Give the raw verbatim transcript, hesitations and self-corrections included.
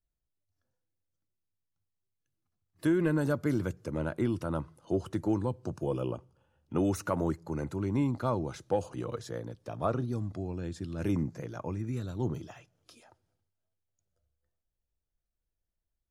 Tyynenä ja pilvettömänä iltana huhtikuun loppupuolella nuuskamuikkunen tuli niin kauas pohjoiseen, että varjonpuoleisilla rinteillä oli vielä lumiläikkiä.